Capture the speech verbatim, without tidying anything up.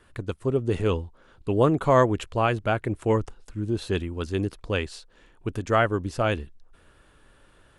At the foot of the hill, the one car which plies back and forth through the city was in its place, with the driver beside it.